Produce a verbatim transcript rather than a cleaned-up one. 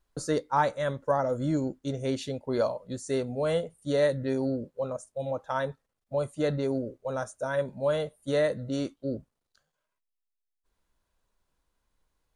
say I am proud of you in Haitian Creole. You say moi fier de ou. One, one more time. Moi fier de ou. One last time. Moi fier de ou.